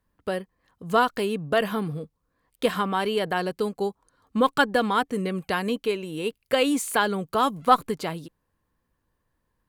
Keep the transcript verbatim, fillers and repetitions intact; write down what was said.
پر واقعی برہم ہوں کہ ہماری عدالتوں کو مقدمات نمٹانے کے لیے کئی سالوں کا وقت چاہیے۔